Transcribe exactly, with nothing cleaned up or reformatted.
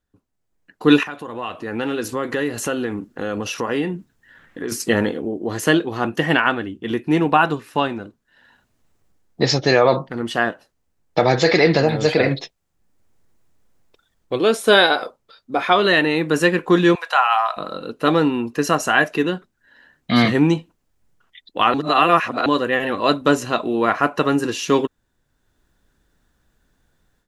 كل حياته ورا بعض. يعني انا الاسبوع الجاي هسلم آه، مشروعين، الأس- يعني وهسل وهمتحن عملي الاثنين وبعده الفاينل. يا ساتر يا رب. انا مش عارف. طب هتذاكر امتى؟ ده انا مش هتذاكر عارف امتى؟ والله لسه بحاول، يعني ايه، بذاكر كل يوم بتاع تمن تسع ساعات كده، امم. فاهمني؟ وعلى مدى اروح بقى مقدر، يعني اوقات بزهق وحتى بنزل الشغل